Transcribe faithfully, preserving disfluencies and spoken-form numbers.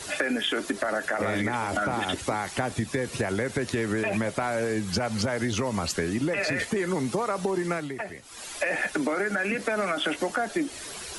φαίνεσαι ότι παρακαλάς. Ε, να, τα, τα κάτι τέτοια λέτε και ε, μετά τζατζαριζόμαστε. Οι λέξεις ε, φτύνουν, τώρα μπορεί να λείπει. Ε, ε, μπορεί να λείπει, αλλά να σας πω κάτι.